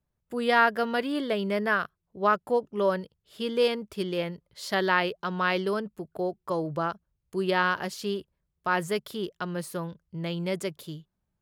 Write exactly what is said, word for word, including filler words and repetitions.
ꯄꯨꯌꯥꯒ ꯃꯔꯤ ꯂꯩꯅꯅ ꯋꯥꯀꯣꯛꯂꯣꯟ ꯍꯤꯂꯦꯟ ꯊꯤꯂꯦꯟ ꯁꯂꯥꯏ ꯑꯃꯥꯏꯂꯣꯟ ꯄꯨꯀꯣꯛ ꯀꯧꯕ ꯄꯨꯌꯥ ꯑꯁꯤ ꯄꯥꯖꯈꯤ ꯑꯃꯁꯨꯡ ꯅꯩꯅꯖꯈꯤ꯫